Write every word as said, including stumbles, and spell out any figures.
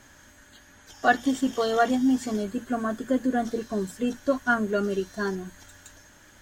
Participó de varias misiones diplomáticas durante el conflicto anglo-americano.